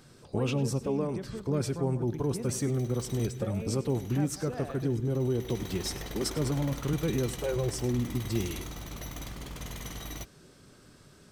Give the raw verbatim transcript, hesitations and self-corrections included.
Уважал за талант, в классику он был просто сильным гроссмейстером, зато в Блиц как-то входил в мировые топ десять. Высказывал открыто и отстаивал свои идеи.